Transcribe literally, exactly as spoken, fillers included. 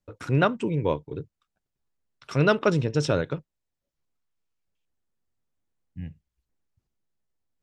강남 쪽인 것 같거든. 강남까진 괜찮지 않을까? 음.